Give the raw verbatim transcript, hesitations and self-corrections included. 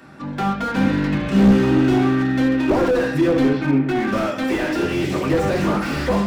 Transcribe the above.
Leute, wir müssen über Werte reden. Und jetzt gleich mal Stopp.